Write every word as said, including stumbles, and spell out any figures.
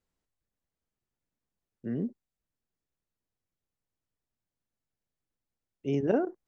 مم. ايه ده؟